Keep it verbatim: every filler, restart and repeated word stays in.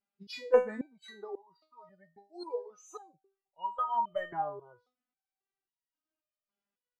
içinde benim içinde oluştuğu gibi bir uğur oluşsun, o zaman beni anlarsın.